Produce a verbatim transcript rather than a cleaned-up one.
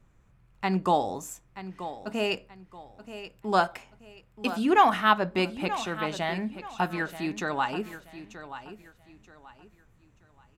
and goals. And goals. Okay. And goals. Okay. Look, okay. Look, if you don't have a big picture vision big picture of your future life, of your future life,